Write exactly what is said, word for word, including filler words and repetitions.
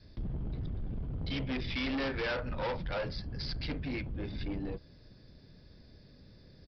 Die Befehle werden oft als Skippy-Befehle